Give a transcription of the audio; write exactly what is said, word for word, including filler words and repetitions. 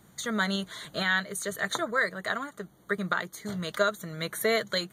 extra money and it's just extra work. Like I don't have to freaking buy two makeups and mix it. Like